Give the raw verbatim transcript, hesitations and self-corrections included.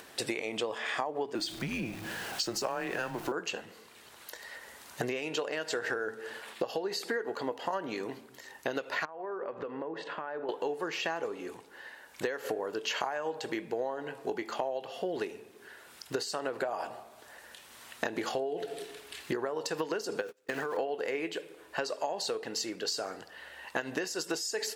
to the angel, "How will this be, since I am a virgin?" And the angel answered her, "The Holy Spirit will come upon you, and the power of the Most High will overshadow you. Therefore, the child to be born will be called Holy, the Son of God. And behold, your relative Elizabeth, in her old age, has also conceived a son, and this is the sixth